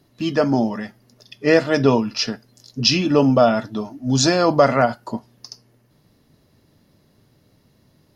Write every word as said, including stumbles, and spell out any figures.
P d'Amore, R Dolce, G Lombardo, Museo Barracco.